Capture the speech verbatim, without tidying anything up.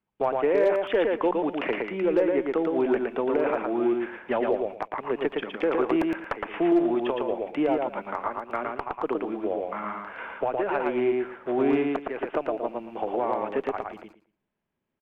或者即係如果末期啲嘅咧，亦都會令到咧係會有黃疸嘅跡象，即係佢啲皮膚會再黃啲啊，同埋眼眼嗰度會黃啊，或者係會食得冇咁好啊，或者大便。